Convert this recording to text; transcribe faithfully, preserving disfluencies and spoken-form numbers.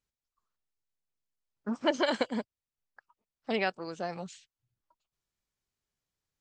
ありがとうございます。